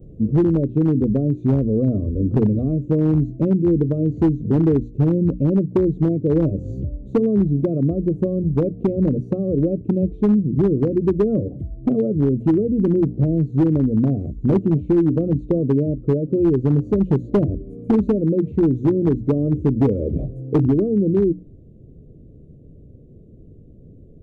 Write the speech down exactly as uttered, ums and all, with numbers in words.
Pretty much any device you have around, including iPhones, Android devices, Windows ten, and of course Mac O S. So long as you've got a microphone, webcam, and a solid web connection, you're ready to go. However, if you're ready to move past Zoom on your Mac, making sure you've uninstalled the app correctly is an essential step. Here's how to make sure Zoom is gone for good. If you're running the new